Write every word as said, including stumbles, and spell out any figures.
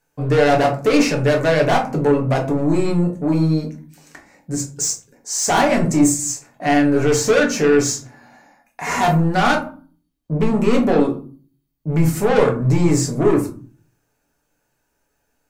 their adaptation. They're very adaptable, but we, we the scientists and researchers have not been able before this wolf